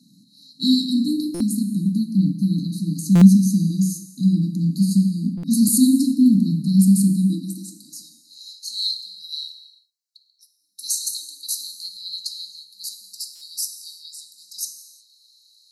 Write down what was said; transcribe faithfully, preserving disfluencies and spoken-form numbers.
Eh, entiendo que esta parte que, que de reflexiones sociales eh, de pronto son, o sea, siento que me planteas así también esta situación.